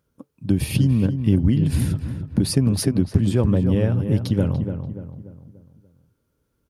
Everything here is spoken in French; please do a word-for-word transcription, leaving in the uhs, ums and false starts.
De Finn et Wilf peut s'énoncer de plusieurs manières équivalentes.